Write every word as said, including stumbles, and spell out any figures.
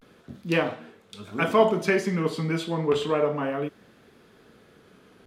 Yeah, I thought the tasting notes on this one was right up my alley.